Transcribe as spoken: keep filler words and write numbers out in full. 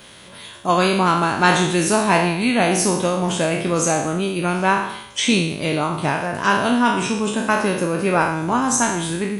آقای محمد مجید رضا حریری رئیس اتاق مشترک بازرگانی ایران و چین اعلام کردن. الان هم ایشون پشت خط ارتباطی برنامه ما هستن. اجازه بدید